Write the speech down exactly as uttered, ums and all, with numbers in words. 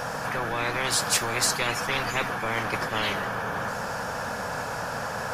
The winner's choice, Katharine Hepburn, declined.